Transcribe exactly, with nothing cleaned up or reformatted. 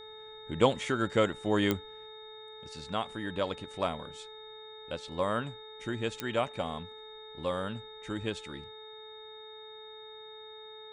who don't sugarcoat it for you. This is not for your delicate flowers. That's learn true history dot com. Learn True History.